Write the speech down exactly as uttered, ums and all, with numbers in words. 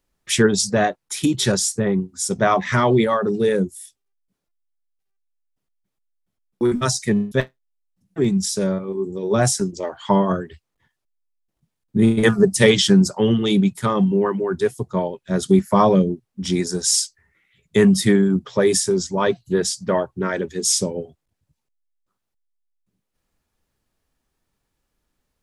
scriptures that teach us things about how we are to live. We must confess, doing so, the lessons are hard. The invitations only become more and more difficult as we follow Jesus into places like this dark night of his soul.